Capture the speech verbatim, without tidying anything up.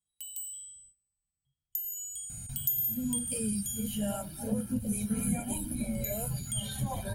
iri jambo rimwerekura